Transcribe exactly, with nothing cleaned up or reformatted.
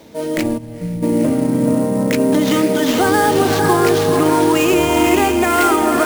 Juntos vamos construir a nova